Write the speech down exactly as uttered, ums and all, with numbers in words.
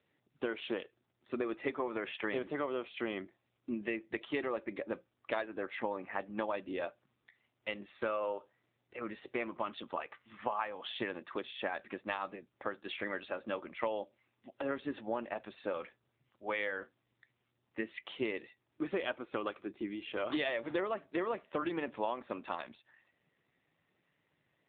their shit. So they would take over their stream. They would take over their stream. The the kid or like the the guys that they're trolling had no idea, and so they would just spam a bunch of like vile shit in the Twitch chat because now the person, the streamer just has no control. There was this one episode where this kid. We say episode like the T V show. Yeah, yeah, but they were like they were like thirty minutes long sometimes.